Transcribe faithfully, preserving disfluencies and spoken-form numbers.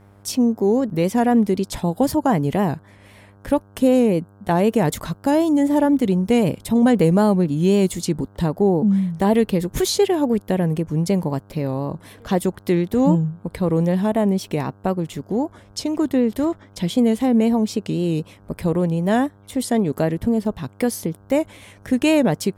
친구, 내 사람들이 적어서가 아니라 그렇게 나에게 아주 가까이 있는 사람들인데 정말 내 마음을 이해해주지 못하고 음. 나를 계속 푸시를 하고 있다는 게 문제인 것 같아요. 가족들도 음. 뭐 결혼을 하라는 식의 압박을 주고 친구들도 자신의 삶의 형식이 뭐 결혼이나 출산 육아를 통해서 바뀌었을 때 그게 마치